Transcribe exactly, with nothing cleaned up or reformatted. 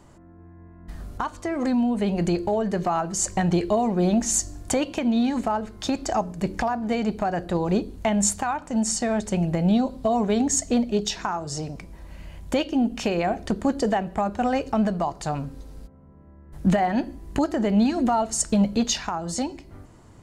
After removing the old valves and the O-rings, take a new valve kit of the Club Dei Riparatori and start inserting the new O-rings in each housing, taking care to put them properly on the bottom. Then put the new valves in each housing